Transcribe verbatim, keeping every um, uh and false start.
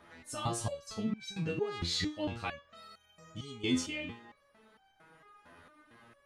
杂草丛生的乱世荒滩。一年前，